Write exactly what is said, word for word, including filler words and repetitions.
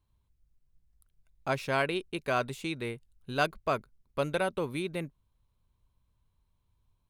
ਆਸ਼ਾੜੀ ਇਕਾਦਸ਼ੀ ਦੇ ਲਗਭਗ ਪੰਦਰਾਂ ਤੋਂ ਵੀਹ ਦਿਨ